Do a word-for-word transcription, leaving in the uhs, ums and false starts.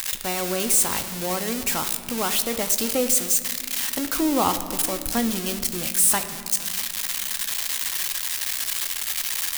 by a wayside watering trough to wash their dusty faces and cool off before plunging into the excitement.